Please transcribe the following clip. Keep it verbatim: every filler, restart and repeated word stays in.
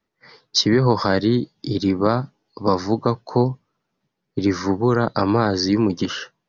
Kibeho hari iriba bavuga ko rivubura amazi y'umugisha